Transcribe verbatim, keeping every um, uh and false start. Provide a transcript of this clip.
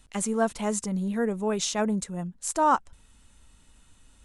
As he left Hesdin, he heard a voice shouting to him, "Stop!"